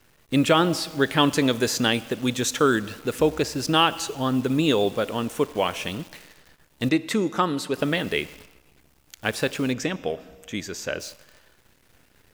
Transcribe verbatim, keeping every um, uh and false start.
In John's recounting of this night that we just heard, the focus is not on the meal, but on foot washing, and it too comes with a mandate. I've set you an example, Jesus says.